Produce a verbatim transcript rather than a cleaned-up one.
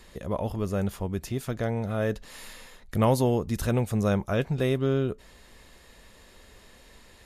aber auch über seine V B T-Vergangenheit. Genauso die Trennung von seinem alten Label.